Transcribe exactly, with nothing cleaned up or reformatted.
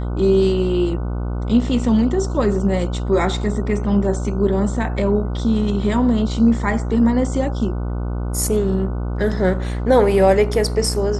E, enfim, são muitas coisas, né? Tipo, eu acho que essa questão da segurança é o que realmente me faz permanecer aqui. Sim, aham. Não, e olha que as pessoas